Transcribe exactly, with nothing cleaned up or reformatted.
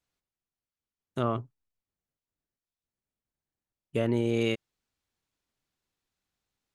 اه يعني